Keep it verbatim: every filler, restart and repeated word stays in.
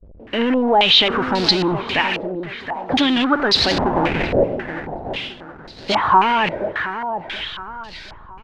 any way, shape or form to move back. Because I know what those places are. They're hard, hard, hard, hard.